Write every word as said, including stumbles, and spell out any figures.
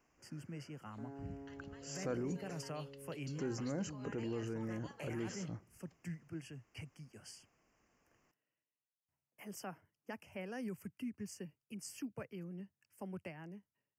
tidsmæssige rammer. Hvad ligger der så for enden? Ты знаешь предложение, Алиса? Fordybelse kan give os. Altså, jeg kalder jo fordybelse en superevne for moderne